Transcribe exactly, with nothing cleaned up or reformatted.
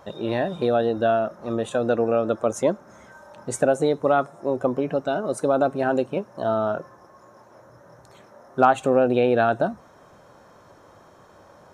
ये है he was the ambassador of the ruler of the Persian. इस तरह से ये पूरा कंप्लीट होता है। उसके बाद आप यहाँ देखिए लास्ट रूलर यही रहा था।